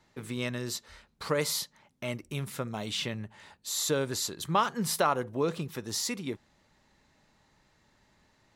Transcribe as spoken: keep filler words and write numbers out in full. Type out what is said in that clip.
Vienna's press and information services. Martin started working for the city of